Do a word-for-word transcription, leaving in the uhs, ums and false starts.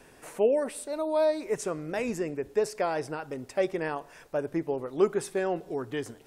force in a way. It's amazing that this guy's not been taken out by the people over at Lucasfilm or Disney.